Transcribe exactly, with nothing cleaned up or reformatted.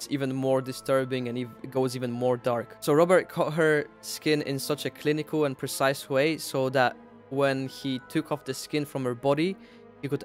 even more disturbing and it goes even more dark. So Robert cut her skin in such a clinical and precise way so that when he took off the skin from her body, he could